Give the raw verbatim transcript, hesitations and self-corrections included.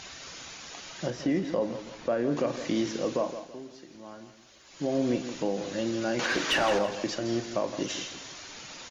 A series of biographies about Ho Sik Wan, Wong Meng Voon and Lai Kecha was recently published.